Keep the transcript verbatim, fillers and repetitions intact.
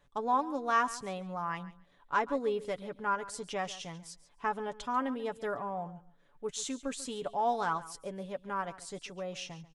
Along the last name line, I believe that hypnotic suggestions have an autonomy of their own, which supersede all else in the hypnotic situation.